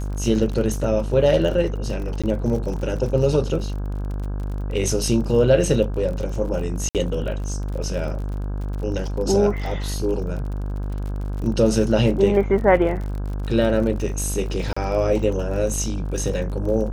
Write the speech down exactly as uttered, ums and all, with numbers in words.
si el doctor estaba fuera de la red, o sea, no tenía como contrato con nosotros, esos cinco dólares se le podían transformar en cien dólares. O sea, una cosa Uf. absurda. Entonces la gente innecesaria. Claramente se quejaba y demás, y pues eran como